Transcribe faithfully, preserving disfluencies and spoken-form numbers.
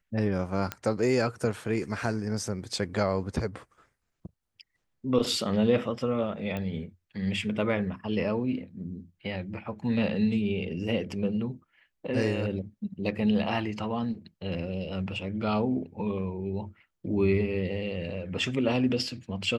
ايوه فا طب ايه اكتر فريق محلي مثلا بتشجعه وبتحبه؟ بص انا ليا فتره يعني مش متابع المحل قوي، يعني بحكم اني زهقت منه. ايوه. آه، لكن الاهلي طبعا آه، بشجعه و- وبشوف الاهلي بس في ماتشات